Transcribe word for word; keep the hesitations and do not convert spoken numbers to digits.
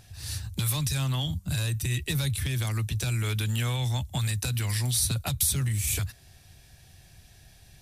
de vingt et un ans, a été évacuée vers l'hôpital de Niort en état d'urgence absolue.